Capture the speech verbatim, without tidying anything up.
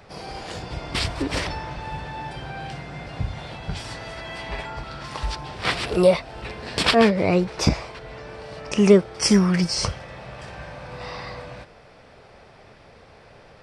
Yeah. Alright. Little cutie.